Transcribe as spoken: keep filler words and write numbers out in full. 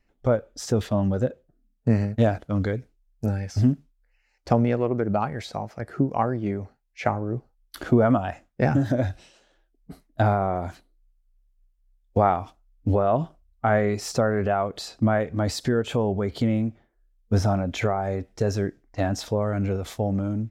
but still feeling with it. Mm-hmm. Yeah, feeling good. Nice. Mm-hmm. Tell me a little bit about yourself. Like, who are you, Charu? Who am I? Yeah. uh, wow. Well, I started out, my, my spiritual awakening was on a dry desert dance floor under the full moon